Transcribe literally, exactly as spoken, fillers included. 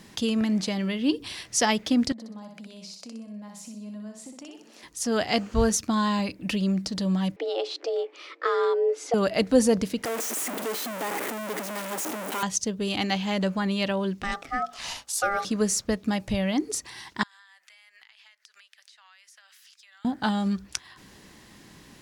came in January. So I came to do my PhD in Massey University. So it was my dream to do my PhD. Um, so it was a difficult situation back home because my husband passed away and I had a one-year-old back home. So he was with my parents. Uh, then I had to make a choice of, you know, um,